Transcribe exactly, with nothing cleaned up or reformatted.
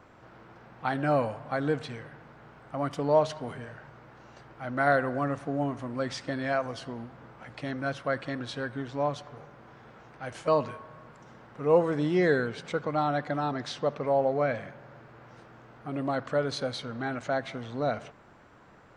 I know. I lived here. I went to law school here. I married a wonderful woman from Lake Skaneateles who I came, that's why I came to Syracuse Law School. I felt it. But over the years, trickle-down economics swept it all away. Under my predecessor, manufacturers left.